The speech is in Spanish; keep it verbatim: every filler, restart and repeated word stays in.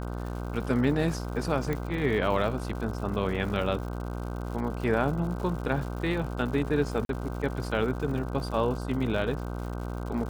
Pero también es, eso hace que ahora así pensando bien, ¿verdad? Como que dan un contraste bastante interesante porque a pesar de tener pasados similares, como